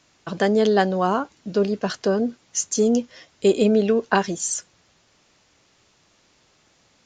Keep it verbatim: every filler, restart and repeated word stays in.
par Daniel Lanois, Dolly Parton, Sting et Emmylou Harris.